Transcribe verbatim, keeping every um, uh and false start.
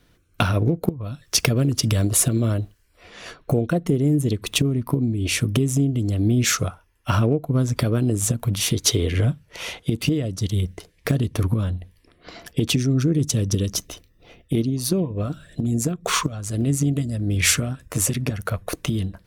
ahabw'okuba kikaba nikigambisa amaani konka terenzire kukyoreka omu maisho g'ezindi nyamaishwa ahabw'okuba zikaba niziza kugishekyerera etwe yagira eti kare turwane. Ekijunjure kyagira kiti eri izooba ninza kushwaza n'ezindi nyamaishwa tizirigaruka kutiina.